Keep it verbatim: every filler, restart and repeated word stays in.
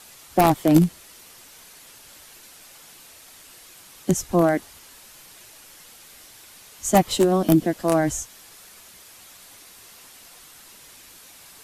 Golfing. Sport. Sexual intercourse.